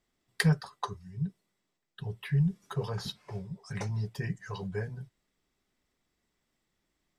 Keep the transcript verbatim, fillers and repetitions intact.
Quatre communes, dont une correspond à l'unité urbaine